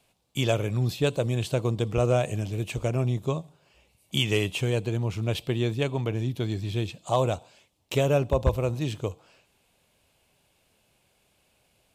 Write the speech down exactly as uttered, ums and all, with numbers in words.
y la renuncia también está contemplada en el derecho canónico, y de hecho ya tenemos una experiencia con Benedicto dieciséis. Ahora, ¿qué hará el Papa Francisco?